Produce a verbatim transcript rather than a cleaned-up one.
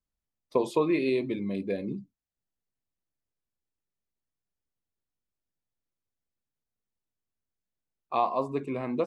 تقصدي ايه بالميداني؟ اه، قصدك الهندسة